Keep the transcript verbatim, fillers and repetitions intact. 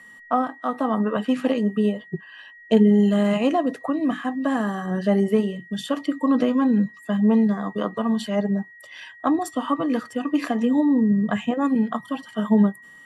اه اه طبعا بيبقى فيه فرق كبير. العيلة بتكون محبة غريزية، مش شرط يكونوا دايما فاهميننا أو بيقدروا مشاعرنا. أما الصحاب الاختيار بيخليهم أحيانا أكتر تفهما.